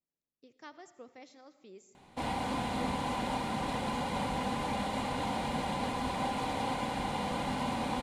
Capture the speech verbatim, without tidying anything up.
It covers professional fees,